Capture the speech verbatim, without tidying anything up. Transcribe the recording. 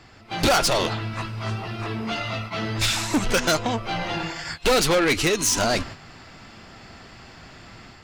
Battle! What the hell? Don't worry, kids, I